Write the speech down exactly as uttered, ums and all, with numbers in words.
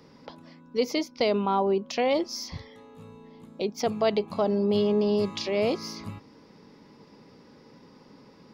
This is the Maui dress. It's a bodycon mini dress.